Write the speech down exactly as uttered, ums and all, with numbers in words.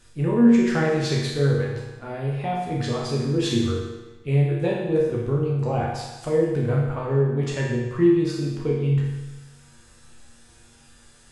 In order to try this experiment, I half exhausted the receiver, and then with a burning glass, fired the gunpowder which had been previously put into